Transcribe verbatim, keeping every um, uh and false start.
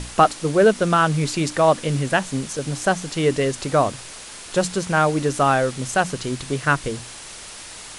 But the will of the man who sees God in his essence of necessity adheres to God, just as now we desire of necessity to be happy.